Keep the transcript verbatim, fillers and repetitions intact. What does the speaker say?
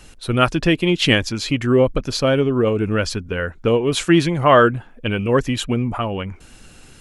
So not to take any chances, he drew up at the side of the road and rested there, though it was freezing hard and a northeast wind howling.